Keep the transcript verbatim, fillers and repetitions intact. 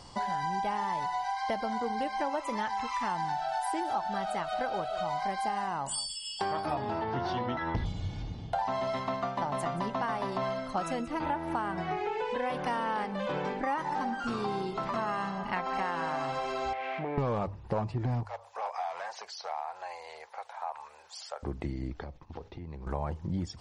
หามิได้แต่บำรุงด้วยพระวจนะทุกคำซึ่งออกมาจากพระโอษฐ์ของพระเจ้าพระคำคือชีวิตต่อจากนี้ไปขอเชิญท่านรับฟังรายการพระคัมภีร์ทางอากาศเมื่อตอนที่แล้วครับเราอ่านและศึกษาในพระธรรมสดุดีครับบทที่หนึ่งร้อยยี่สิบ